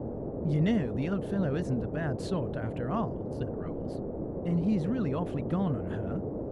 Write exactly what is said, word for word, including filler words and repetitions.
You know, the old fellow isn't a bad sort after all, said Rose. And he's really awfully gone on her.